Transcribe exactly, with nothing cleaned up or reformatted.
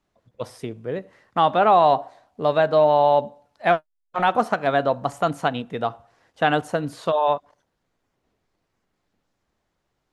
Possibile. No, però lo vedo, è una cosa che vedo abbastanza nitida. Cioè, nel senso,